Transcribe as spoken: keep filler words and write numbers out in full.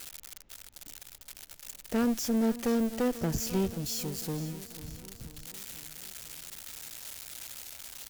Танцы на ТНТ последний сезон.